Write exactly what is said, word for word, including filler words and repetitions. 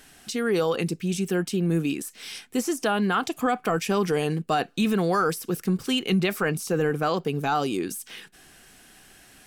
material into P G thirteen movies. This is done not to corrupt our children, but even worse, with complete indifference to their developing values.